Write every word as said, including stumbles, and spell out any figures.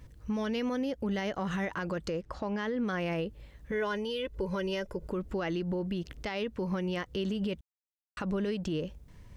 মনে মনে ওলাই অহাৰ আগতে খঙাল মায়াই ৰণীৰ পোহনীয়া কুকুৰ পোৱালি ববীক তাইৰ পোহনীয়া এলিগেটৰ খাবলৈ দিয়ে।